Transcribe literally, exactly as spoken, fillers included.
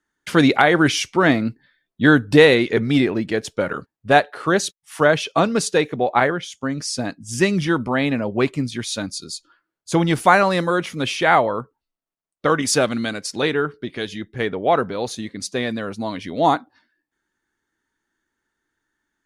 For the Irish Spring, your day immediately gets better. That crisp, fresh, unmistakable Irish Spring scent zings your brain and awakens your senses. So when you finally emerge from the shower, thirty-seven minutes later, because you pay the water bill so you can stay in there as long as you want,